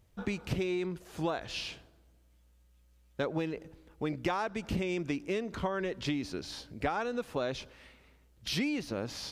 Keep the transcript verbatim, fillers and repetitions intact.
became flesh, that when, when God became the incarnate Jesus, God in the flesh, Jesus